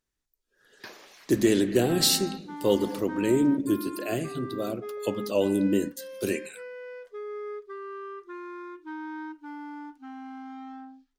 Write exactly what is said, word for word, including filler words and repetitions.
De delegaasje wol de problemen út it eigen doarp op it algemien bringe.